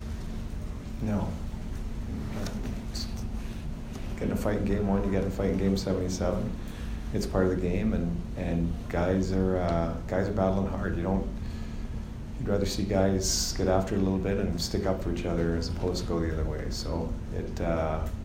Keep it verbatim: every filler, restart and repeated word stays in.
No. Getting a fight in game one, you get a fight in game seventy-seven. It's part of the game, and, and guys are uh, guys are battling hard. You don't. You'd rather see guys get after it a little bit and stick up for each other as opposed to go the other way. So it. Uh,